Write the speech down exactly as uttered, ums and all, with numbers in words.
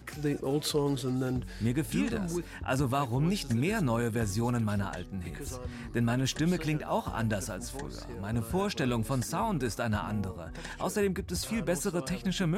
Mir gefiel das. Also warum nicht mehr neue Versionen meiner alten Hits? Denn meine Stimme klingt auch anders als früher. Meine Vorstellung von Sound ist eine andere. Außerdem gibt es viel bessere technische Möglichkeiten.